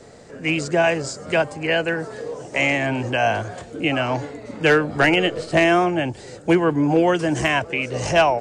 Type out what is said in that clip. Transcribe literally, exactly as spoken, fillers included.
These guys got together and, uh, you know, they're bringing it to town, and we were more than happy to help.